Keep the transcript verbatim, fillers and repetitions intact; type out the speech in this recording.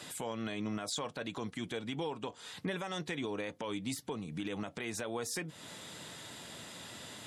smartphone in una sorta di computer di bordo. Nel vano anteriore è poi disponibile una presa U S B